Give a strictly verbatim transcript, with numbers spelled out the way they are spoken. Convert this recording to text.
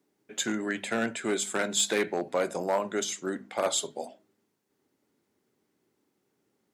To return to his friend's stable by the longest route possible.